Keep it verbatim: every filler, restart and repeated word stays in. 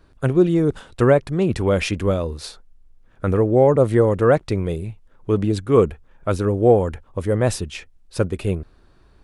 And will you direct me to where she dwells? And the reward of your directing me will be as good as the reward of your message, said the king.